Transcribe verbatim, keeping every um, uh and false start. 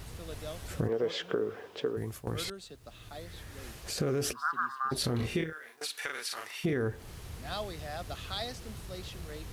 for another screw to reinforce. So this pivots on here, and this pivots on here. Now we have the highest inflation rate